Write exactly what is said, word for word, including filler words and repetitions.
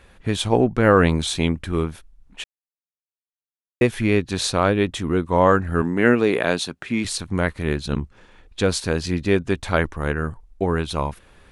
His whole bearing seemed to have changed. If he had decided to regard her merely as a piece of mechanism, just as he did the typewriter or his office.